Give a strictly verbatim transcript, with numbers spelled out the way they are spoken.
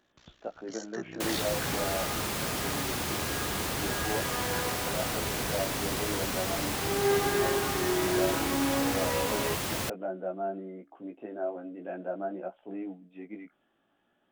تقريبا لو شرينا لاندامانی کمیتەی ناوەندی لاندامانی ئەسڵی و جێگیری